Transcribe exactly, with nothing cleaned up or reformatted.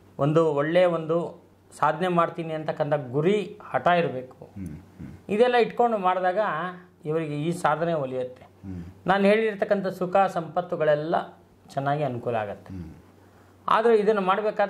ಒಂದು ಒಳ್ಳೆಯ ಒಂದು ಸಾಧನೆ ಮಾಡ್ತೀನಿ ಅಂತಕ್ಕಂಥ ಗುರಿ ಹಠ ಇರಬೇಕು. ಇದೆಲ್ಲ ಇಟ್ಕೊಂಡು ಮಾಡಿದಾಗ ಇವರಿಗೆ ಈ ಸಾಧನೆ ಒಲಿಯುತ್ತೆ. ನಾನು ಹೇಳಿರ್ತಕ್ಕಂಥ ಸುಖ ಸಂಪತ್ತುಗಳೆಲ್ಲ ಚೆನ್ನಾಗಿ ಅನುಕೂಲ ಆಗುತ್ತೆ. ಆದರೆ ಇದನ್ನು ಮಾಡಬೇಕಾದ್ರೆ